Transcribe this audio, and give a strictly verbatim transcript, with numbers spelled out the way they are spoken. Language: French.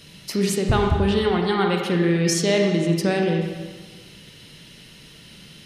Ou je sais pas, un projet en lien avec le ciel ou les étoiles. Et...